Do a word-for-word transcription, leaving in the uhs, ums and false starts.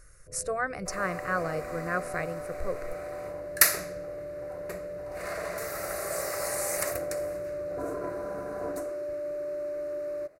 Storm and Time allied were now fighting for Pope.